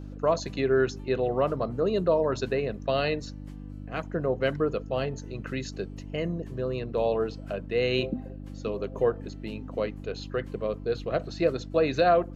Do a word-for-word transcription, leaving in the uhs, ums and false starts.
prosecutors, it'll run them a million dollars a day in fines. After November, the fines increased to ten million dollars a day. So the court is being quite uh, strict about this. We'll have to see how this plays out.